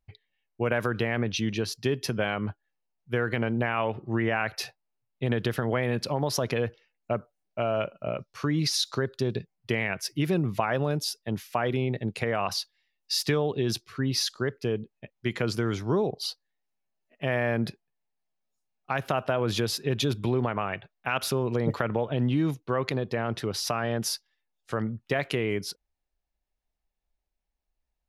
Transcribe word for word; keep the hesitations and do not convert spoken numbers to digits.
whatever damage you just did to them, they're going to now react in a different way. And it's almost like a, a, a, a pre-scripted dance. Even violence and fighting and chaos still is pre-scripted because there's rules. And I thought that was just, it just blew my mind. Absolutely incredible. And you've broken it down to a science from decades